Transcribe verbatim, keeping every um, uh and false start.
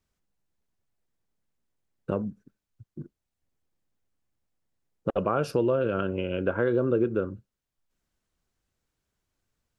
طب طب عاش والله، يعني ده حاجة جامدة جدا.